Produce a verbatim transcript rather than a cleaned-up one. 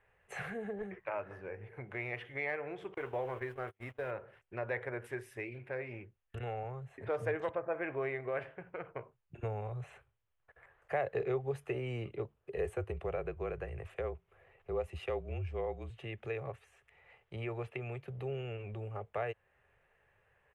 Coitados, velho. Ganhei, acho que ganharam um Super Bowl uma vez na vida, na década de sessenta e. Nossa, Então a série vai passar vergonha agora. nossa. Cara, eu eu gostei. Eu, essa temporada agora da N F L, eu assisti alguns jogos de playoffs. E eu gostei muito de um, de um rapaz.